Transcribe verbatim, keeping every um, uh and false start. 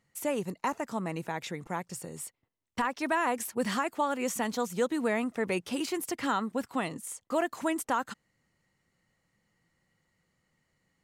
safe and ethical manufacturing practices. Pack your bags with high-quality essentials you'll be wearing for vacations to come with Quince. Go to quince dot com.